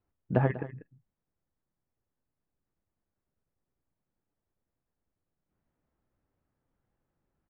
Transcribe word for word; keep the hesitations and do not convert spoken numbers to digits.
ده حاجة.